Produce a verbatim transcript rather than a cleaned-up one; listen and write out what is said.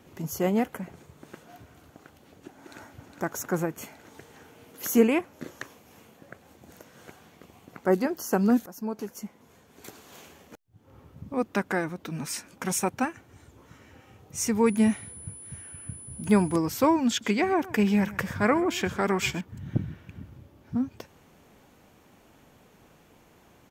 пенсионерка, так сказать, в селе. Пойдемте со мной, посмотрите. Вот такая вот у нас красота сегодня. Днем было солнышко, яркое-яркое, хорошее-хорошее. Вот.